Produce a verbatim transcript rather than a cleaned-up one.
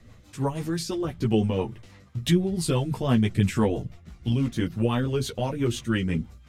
Driver selectable mode, dual zone climate control, Bluetooth wireless audio streaming,